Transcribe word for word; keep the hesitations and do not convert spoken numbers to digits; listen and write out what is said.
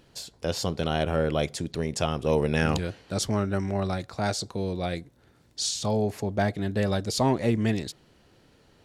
That's something I had heard like two, three times over now. Yeah, that's one of them more like classical, like soulful back in the day. Like the song Eight Minutes.